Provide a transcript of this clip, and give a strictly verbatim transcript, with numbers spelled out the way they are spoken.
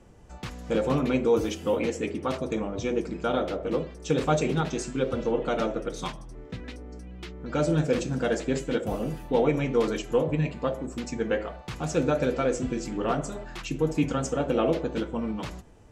Telefonul Mate douăzeci Pro este echipat cu o tehnologie de criptare a datelor ce le face inaccesibile pentru oricare altă persoană. În cazul nefericit în care îți pierzi telefonul, Huawei Mate douăzeci Pro vine echipat cu funcții de backup. Astfel, datele tale sunt în siguranță și pot fi transferate la loc pe telefonul nou.